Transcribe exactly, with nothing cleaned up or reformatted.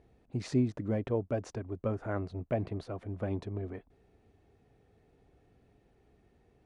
He seized the great old bedstead with both hands and bent himself in vain to move it.